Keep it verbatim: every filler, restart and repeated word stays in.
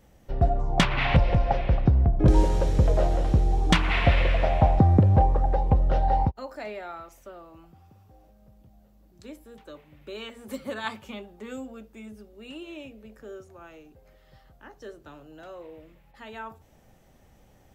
Okay, y'all, so this is the best that I can do with this wig because, like, I just don't know how y'all